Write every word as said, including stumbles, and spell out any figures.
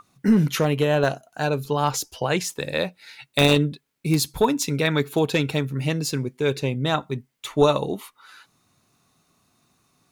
trying to get out of, out of last place there. And his points in game week fourteen came from Henderson with thirteen, Mount with twelve.